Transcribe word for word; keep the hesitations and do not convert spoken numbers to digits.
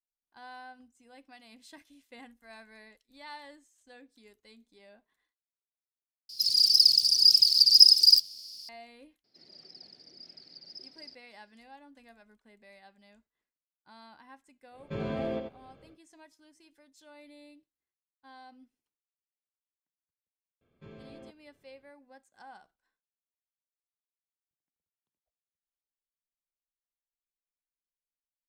Um, do you like my name? Shucky fan forever. Yes, so cute. Thank you. Hey. You play Berry Avenue? I don't think I've ever played Berry Avenue. Uh, I have to go. Oh, thank you so much, Lucy, for joining. Um, can you do me a favor? What's up?